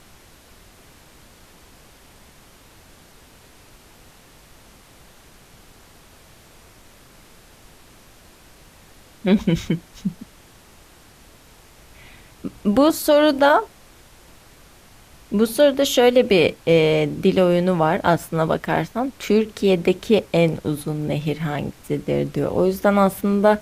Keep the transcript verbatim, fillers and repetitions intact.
Bu soruda bu soruda şöyle bir e, dil oyunu var aslına bakarsan. Türkiye'deki en uzun nehir hangisidir diyor. O yüzden aslında